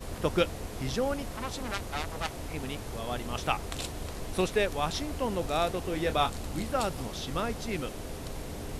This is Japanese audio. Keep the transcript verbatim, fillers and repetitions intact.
得、非常に楽しみなガードがチームに加わりました。そしてワシントンのガードといえばウィザーズの姉妹チーム